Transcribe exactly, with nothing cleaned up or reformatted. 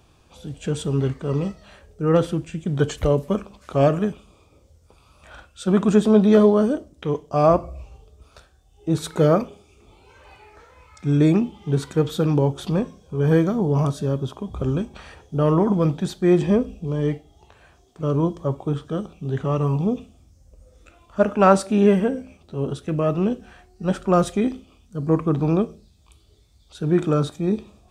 शिक्षा संदर्भिका में प्रेरणा सूची की दक्षताओं पर कार्य सभी कुछ इसमें दिया हुआ है। तो आप इसका लिंक डिस्क्रिप्शन बॉक्स में रहेगा, वहाँ से आप इसको कर लें डाउनलोड। उनतीस पेज हैं, मैं एक प्रारूप आपको इसका दिखा रहा हूँ। हर क्लास की ये है, तो इसके बाद में नेक्स्ट क्लास की अपलोड कर दूँगा, सभी क्लास की